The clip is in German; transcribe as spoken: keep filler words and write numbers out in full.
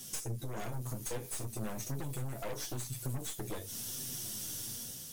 Im dualen Konzept sind die neun Studiengänge ausschließlich berufsbegleitend.